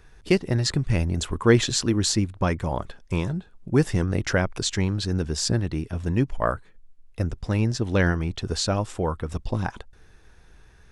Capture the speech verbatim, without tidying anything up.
Kit and his companions were graciously received by Gaunt, and with him they trapped the streams in the vicinity of the new park and the plains of Laramie to the South Fork of the Platte.